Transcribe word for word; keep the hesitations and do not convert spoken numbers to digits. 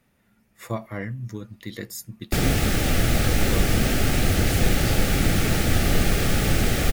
Vor allem wurden die letzten Betriebe in Unterburg und Elberfeld.